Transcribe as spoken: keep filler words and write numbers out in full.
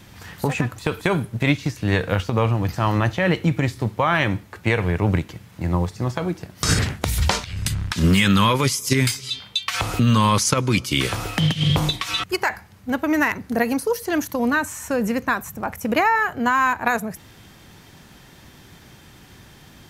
В общем, все, все перечислили, что должно быть в самом начале, и приступаем к первой рубрике. Не новости, но события. Не новости, но события. Итак, напоминаем дорогим слушателям, что у нас девятнадцатого октября на разных